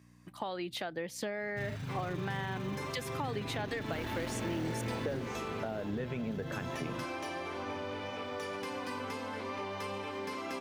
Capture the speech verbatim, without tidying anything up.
call each other sir or ma'am. Just call each other by first names. Does uh, living in the country